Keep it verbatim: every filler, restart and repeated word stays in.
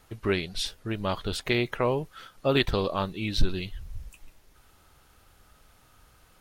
brains," remarked the Scarecrow, a little uneasily.